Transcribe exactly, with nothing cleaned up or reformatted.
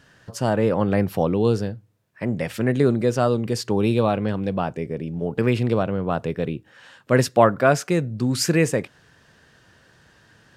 सारे online followers हैं and definitely उनके साथ उनके स्टोरी के बारे में हमने बातें करी, मोटिवेशन के बारे में बातें करी. बट इस पॉडकास्ट के दूसरे सेक्शन